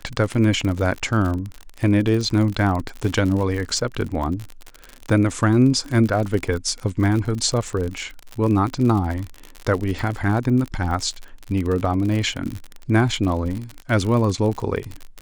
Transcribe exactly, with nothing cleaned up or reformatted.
correct definition of that term, and it is no doubt the generally accepted one, then the friends and advocates of manhood suffrage will not deny that we have had in the past Negro domination, nationally as well as locally,